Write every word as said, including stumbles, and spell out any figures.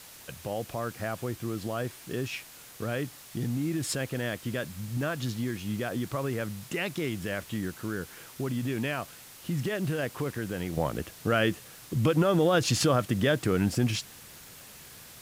ballpark halfway through his life-ish, right? You need a second act. You got not just years, you got you probably have decades after your career. What do you do? Now, he's getting to that quicker than he wanted, right? But nonetheless, you still have to get to it. And it's interesting.